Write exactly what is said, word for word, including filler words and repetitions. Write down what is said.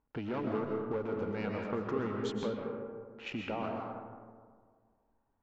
The younger wedded the man of her dreams, but she died.